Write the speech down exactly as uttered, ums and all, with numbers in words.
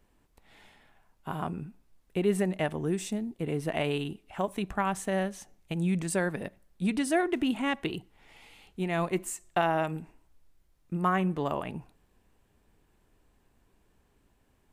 Um, it is an evolution. It is a healthy process, and you deserve it. You deserve to be happy. You know, it's um, mind-blowing